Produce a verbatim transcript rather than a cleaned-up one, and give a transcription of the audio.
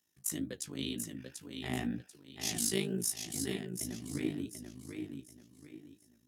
It's in between. It's in between. Um, she sings. She sings in a really, in a really, in a really.